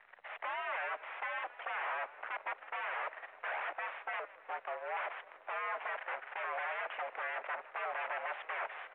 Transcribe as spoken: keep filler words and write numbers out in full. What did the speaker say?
like a wasp, all up and from large and black and thunder in the space.